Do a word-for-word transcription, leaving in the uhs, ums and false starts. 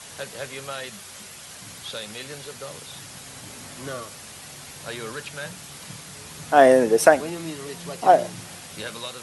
Have, have you made, say, millions of dollars? No. Are you a rich man? I, the same. What do you mean rich? What do you I, mean? You have a lot of